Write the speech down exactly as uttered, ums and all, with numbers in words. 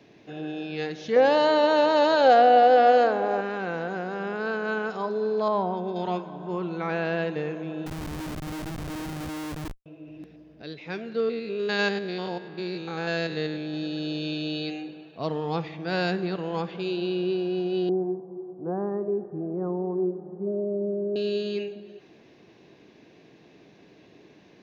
يشاء الله رب العالمين. الحمد لله رب العالمين الرحمن الرحيم مالك يوم الدين